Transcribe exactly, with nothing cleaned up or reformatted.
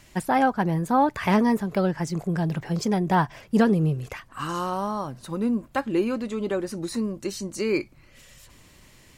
쌓여가면서 다양한 성격을 가진 공간으로 변신한다. 이런 의미입니다. 아, 저는 딱 레이어드 존이라 그래서 무슨 뜻인지